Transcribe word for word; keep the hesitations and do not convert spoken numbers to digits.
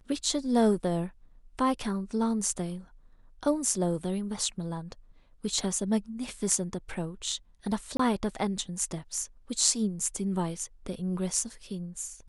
Richard Lowther, Viscount Lonsdale, owns Lowther in Westmoreland, which has a magnificent approach and a flight of entrance steps which seems to invite the ingress of kings.